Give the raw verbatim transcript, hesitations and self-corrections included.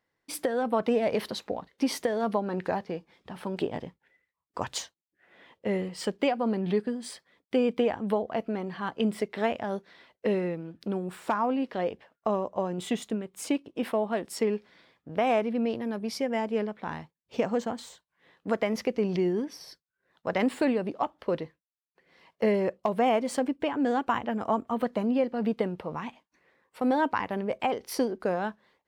De steder, hvor det er efterspurgt, de steder, hvor man gør det, der fungerer det godt. Øh, så der, hvor man lykkedes, det er der, hvor at man har integreret øh, nogle faglige greb og, og en systematik i forhold til, hvad er det, vi mener, når vi siger værdig ældrepleje her hos os? Hvordan skal det ledes? Hvordan følger vi op på det? Øh, og hvad er det så, vi beder medarbejderne om, og hvordan hjælper vi dem på vej? For medarbejderne vil altid gøre